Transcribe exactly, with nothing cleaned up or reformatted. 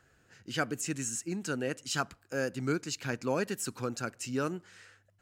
ich habe jetzt hier dieses Internet, ich habe äh, die Möglichkeit, Leute zu kontaktieren,